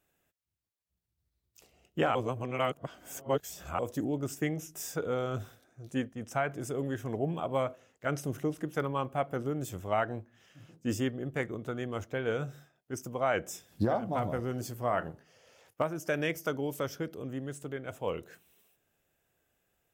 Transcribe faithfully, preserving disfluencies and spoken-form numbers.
Ja, also man da auf die Uhr gesphinxt, äh, die, die Zeit ist irgendwie schon rum, aber ganz zum Schluss gibt es ja noch mal ein paar persönliche Fragen, die ich jedem Impact-Unternehmer stelle. Bist du bereit? Ja, ein paar persönliche Fragen. Was ist dein nächster großer Schritt und wie misst du den Erfolg?